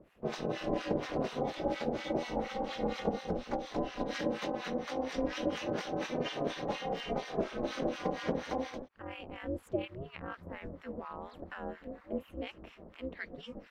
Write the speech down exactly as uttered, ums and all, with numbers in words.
I am standing outside the walls of Izmik in Turkey,